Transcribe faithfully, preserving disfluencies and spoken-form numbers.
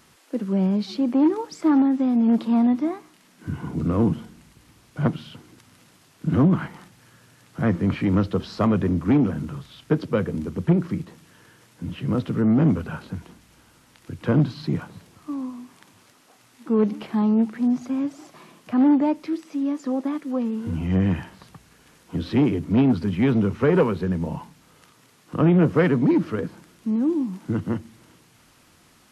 But where's she been all summer, then, in Canada? Who knows? Perhaps... No, I... I think she must have summered in Greenland or Spitsbergen with the Pink Feet. And she must have remembered us and returned to see us. Oh, good, kind princess. Coming back to see us all that way. Yes. You see, it means that she isn't afraid of us anymore. Not even afraid of me, Frith. No.